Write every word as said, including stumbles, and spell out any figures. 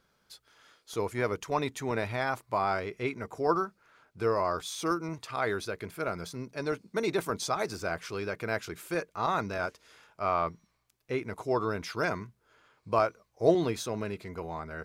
So if you have a twenty-two and a half by eight and a quarter, there are certain tires that can fit on this. And, and there's many different sizes actually that can actually fit on that uh, eight and a quarter inch rim, but only so many can go on there.